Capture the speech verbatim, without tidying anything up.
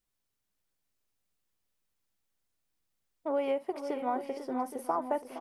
Oui, effectivement, effectivement, c'est ça en fait.